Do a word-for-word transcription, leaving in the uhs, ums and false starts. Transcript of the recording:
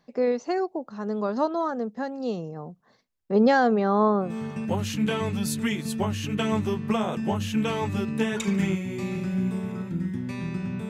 계획을 세우고 가는 걸 선호하는 편이에요. 왜냐하면 Washing down the streets, washing down the blood, washing down the dead meat.